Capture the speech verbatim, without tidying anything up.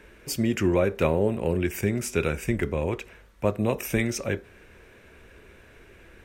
It's me to write down only things that I think about, but not things I